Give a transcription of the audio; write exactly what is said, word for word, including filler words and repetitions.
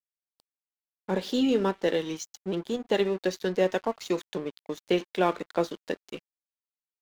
Arhiivimaterjalist ning intervjuudest on teada kaks juhtumit, kus telklaagrit kasutati.